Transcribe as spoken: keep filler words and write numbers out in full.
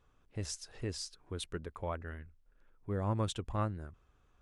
Hist, hist, whispered the quadroon. We are almost upon them.